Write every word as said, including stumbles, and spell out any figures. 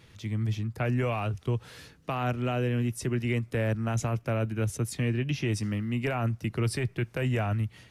che invece in taglio alto parla delle notizie politiche interne, salta la detassazione tredicesima, i migranti, Crosetto e Tajani